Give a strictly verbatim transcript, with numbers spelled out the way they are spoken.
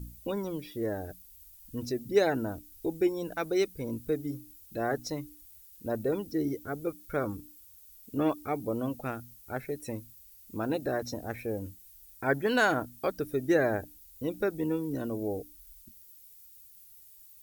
Wonyim hwee a nkyɛ bia na obenyin abɛyɛ panyimpa bi daakye na dɛm gye yi abɛpram no abɔ no nkwa ahwete ma ne daakye ahwere no. Adwene a ɔtɔ fa bi a nyimpa binom nya no wɔ